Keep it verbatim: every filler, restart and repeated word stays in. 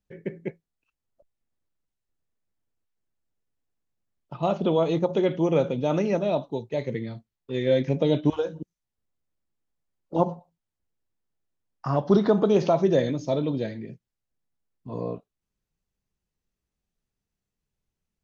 हाँ, फिर वहाँ एक हफ्ते का टूर रहता है, जाना ही है ना आपको, क्या करेंगे आप? एक, एक हफ्ते का टूर है वहाँ। हाँ, पूरी कंपनी स्टाफ ही जाएगा ना, सारे लोग जाएंगे। और